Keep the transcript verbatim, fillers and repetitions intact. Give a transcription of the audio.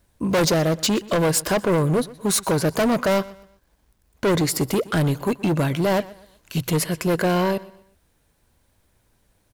बजाराची अवस्था पळोवनूच हुस्को जाता म्हाका. परिस्थिती आनिकूय इबाडल्यार कितें जातलें काय?